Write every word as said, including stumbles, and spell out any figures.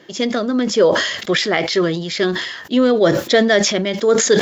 以前等那么久不是来质问医生，因为我真的前面多次